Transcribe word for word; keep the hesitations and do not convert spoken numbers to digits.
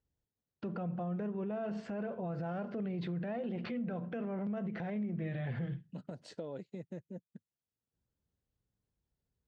तो कंपाउंडर बोला, सर औजार तो नहीं छूटा है लेकिन डॉक्टर वर्मा दिखाई नहीं दे रहे हैं। अच्छा भाई।